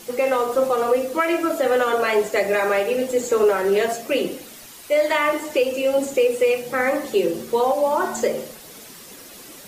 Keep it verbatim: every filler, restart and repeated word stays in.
You can also follow me twenty-four seven on my Instagram I D, which is shown on your screen. Till then, stay tuned, stay safe. Thank you for watching.